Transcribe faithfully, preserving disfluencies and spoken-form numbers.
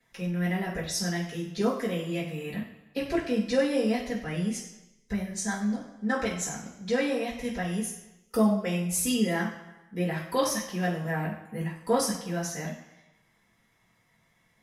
que no era la persona que yo creía que era, es porque yo llegué a este país pensando, no pensando, yo llegué a este país convencida de las cosas que iba a lograr, de las cosas que iba a hacer,